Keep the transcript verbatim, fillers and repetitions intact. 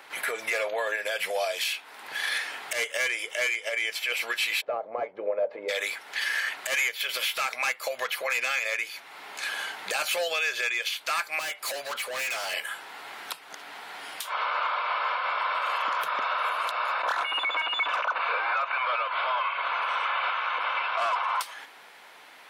You couldn't get a word in edgewise. Hey, Eddie, Eddie, Eddie, it's just Richie Stock Mike doing that to you, Eddie. Eddie, it's just a Stock Mike Cobra twenty-nine, Eddie. That's all it is, Eddie, a Stock Mike Cobra twenty-nine. Nothing but a bum.